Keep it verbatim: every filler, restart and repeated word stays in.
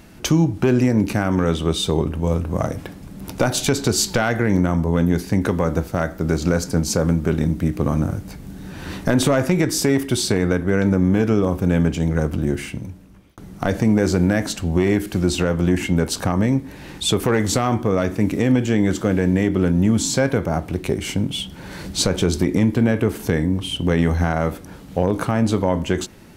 Two billion cameras were sold worldwide. That's just a staggering number when you think about the fact that there's less than seven billion people on Earth. And so I think it's safe to say that we're in the middle of an imaging revolution. I think there's a next wave to this revolution that's coming. So for example, I think imaging is going to enable a new set of applications, such as the Internet of Things, where you have all kinds of objects